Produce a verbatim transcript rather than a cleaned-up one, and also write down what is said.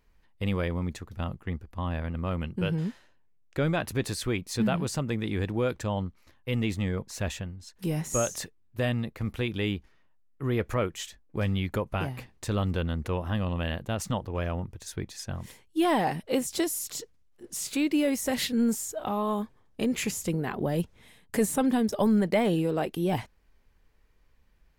anyway when we talk about green papaya in a moment. But mm-hmm. going back to Bittersweet, so mm-hmm. that was something that you had worked on in these New York sessions. Yes. But then completely reapproached when you got back yeah. to London and thought, hang on a minute, that's not the way I want Bittersweet to sound. Yeah, it's just studio sessions are interesting that way, because sometimes on the day you're like, yeah,